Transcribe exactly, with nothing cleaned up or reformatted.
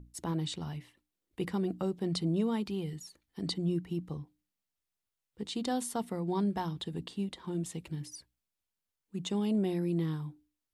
Spanish life, becoming open to new ideas and to new people. But she does suffer one bout of acute homesickness. We join Mary now,